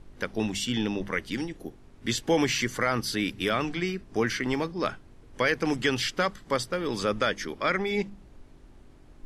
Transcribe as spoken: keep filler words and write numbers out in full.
такому сильному противнику без помощи Франции и Англии Польша не могла. Поэтому Генштаб поставил задачу армии